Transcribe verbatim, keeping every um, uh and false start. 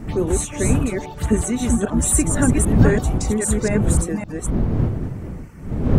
Willow Tree positions on six hundred thirty-two square meters.